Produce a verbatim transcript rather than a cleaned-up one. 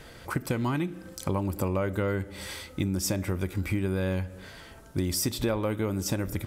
Crypto mining, along with the logo in the center of the computer there, the Citadel logo in the center of the